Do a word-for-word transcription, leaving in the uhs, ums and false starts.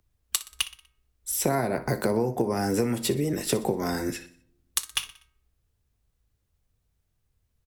Sarah akaba ow'okubanza omu kibiina ky'okubanza.